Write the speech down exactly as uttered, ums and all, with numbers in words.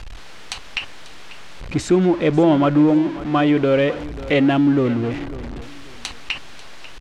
Kisumu e boma maduong' ma yudore e nam Lolwe.